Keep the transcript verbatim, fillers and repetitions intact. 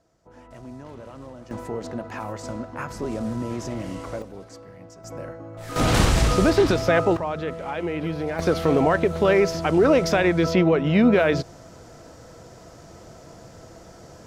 And we know that Unreal Engine four is going to power some absolutely amazing and incredible experiences there. So this is a sample project I made using assets from the marketplace. I'm really excited to see what you guys